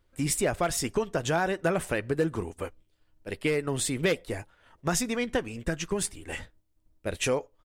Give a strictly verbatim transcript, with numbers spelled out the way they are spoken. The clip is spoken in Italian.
a farsi contagiare dalla febbre del groove, perché non si invecchia, ma si diventa vintage con stile. Perciò